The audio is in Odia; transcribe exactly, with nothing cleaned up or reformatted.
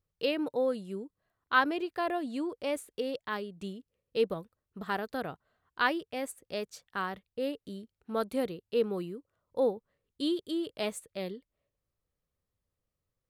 ଏମ୍.ଓ.ୟୁ., ଆମେରିକାର U S A I D ଏବଂ ଭାରତର ଆଇ ଏସ୍ ଏଚ୍ ଆର୍ ଏ ଇ ମଧ୍ୟରେ M O you O E E S L